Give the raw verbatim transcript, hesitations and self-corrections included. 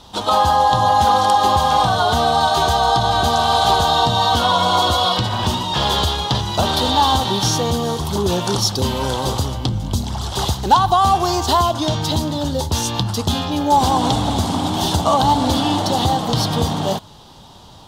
The ball. Up to now we sailed through every storm, and I've always had your tender lips to keep me warm. Oh, I need to have the strength that